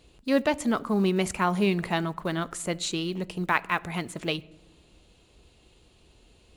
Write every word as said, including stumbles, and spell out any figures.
"You had better not call me Miss Calhoun, Colonel Quinnox," said she, looking back apprehensively.